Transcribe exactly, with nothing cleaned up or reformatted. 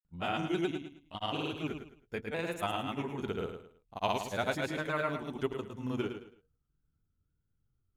ബാങ്കുകളിൽ ആളുകൾക്ക് തെറ്റായ സ്ഥാനങ്ങൾ കൊടുത്തിട്ട് അവർ ശരാശരിക്കാരാണ് കുറ്റപ്പെടുത്തുന്നത്.